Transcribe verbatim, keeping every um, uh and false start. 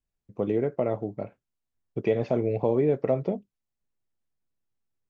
Tiempo libre para jugar. ¿Tú tienes algún hobby de pronto?